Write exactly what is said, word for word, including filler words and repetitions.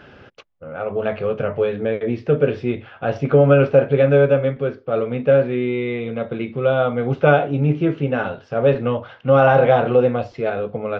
Alguna que otra, pues me he visto, pero sí, así como me lo está explicando yo también, pues palomitas y una película, me gusta inicio y final, ¿sabes? No, no alargarlo demasiado como las